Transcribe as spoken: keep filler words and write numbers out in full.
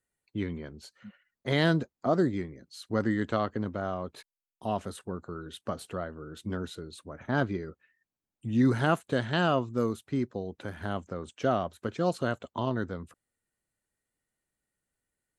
unions and other unions, whether you're talking about office workers, bus drivers, nurses, what have you. You have to have those people to have those jobs, but you also have to honor them.